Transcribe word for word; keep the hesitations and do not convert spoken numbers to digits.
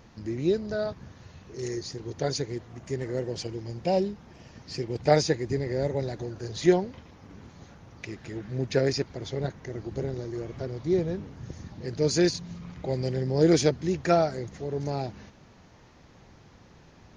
vivienda, eh, circunstancias que tienen que ver con salud mental, circunstancias que tienen que ver con la contención, que, que muchas veces personas que recuperan la libertad no tienen. Entonces, cuando en el modelo se aplica en forma